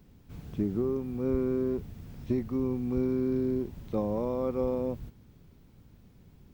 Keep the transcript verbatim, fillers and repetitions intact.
지금의 지금의 따라